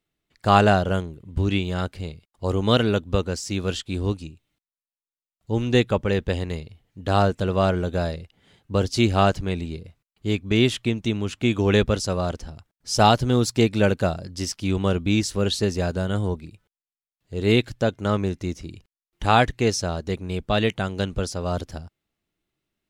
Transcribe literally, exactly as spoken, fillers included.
काला रंग, भूरी आंखें और उम्र लगभग अस्सी वर्ष की होगी। उम्दे कपड़े पहने, ढाल तलवार लगाए, बर्छी हाथ में लिए, एक बेशकीमती मुश्की घोड़े पर सवार था। साथ में उसके एक लड़का जिसकी उम्र बीस वर्ष से ज्यादा न होगी। रेख तक न मिलती थी। ठाठ के साथ एक नेपाली टांगन पर सवार था।